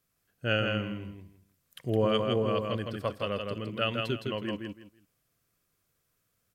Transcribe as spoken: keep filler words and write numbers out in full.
Um, och, och att man inte fattar att men den typen av vilt